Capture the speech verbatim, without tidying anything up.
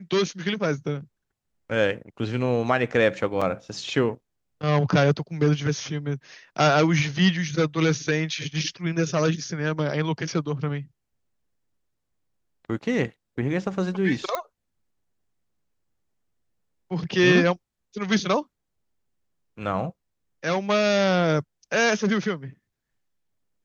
em todos os filmes que ele faz, tá? É, inclusive no Minecraft agora. Você assistiu? Não, cara, eu tô com medo de ver esse filme. Ah, ah, os vídeos dos adolescentes destruindo as salas de cinema é enlouquecedor pra mim. Por quê? Por que ele tá Não fazendo viu isso, isso? não? Porque Hum? é um... Você não viu isso, não? Não. É uma. É, você viu o filme?